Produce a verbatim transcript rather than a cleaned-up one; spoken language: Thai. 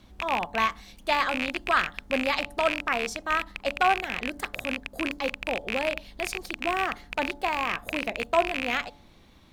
ออกและแกเอานี้ดีกว่าวันนี้ไอ้ต้นไปใช่ปะไอ้ต้นอ่ะรู้จักคนคุณไอโกะเว้ยแล้วฉันคิดว่าตอนที่แกคุยกับไอ้ต้นวันนี้